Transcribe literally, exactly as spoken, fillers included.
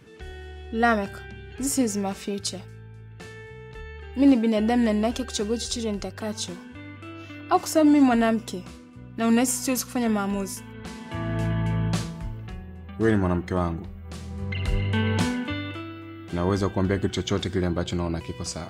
Lamek, this is my future. Mimi ni binadamu na ninaweza kuchagua chochote nitakacho. Au kwa sababu mimi mwanamke na unahisi siwezi kufanya maamuzi. Wewe ni mwanamke wangu. Naweza kuambia kitu chochote kile ambacho naona kiko sawa.